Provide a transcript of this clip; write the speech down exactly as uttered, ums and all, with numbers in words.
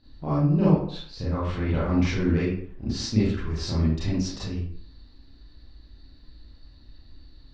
"I'm not," said Elfrida untruly, and sniffed with some intensity.